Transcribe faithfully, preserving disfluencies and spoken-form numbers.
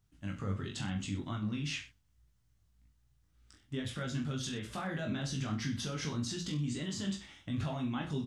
an appropriate time to unleash. The ex-president posted a fired-up message on Truth Social insisting he's innocent and calling Michael